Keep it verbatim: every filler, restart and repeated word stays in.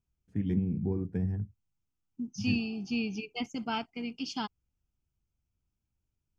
Feeling बोलते हैं। जी। जी जी जी, जैसे बात करें कि